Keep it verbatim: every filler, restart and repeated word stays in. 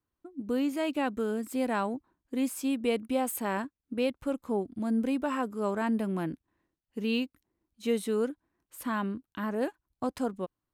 बै जायगाबो जेराव ऋषि बेदव्यासआ बेदफोरखौ मोनब्रै बाहागोआव रानदोंमोन ऋक्, यजुर, साम आरो अथर्व।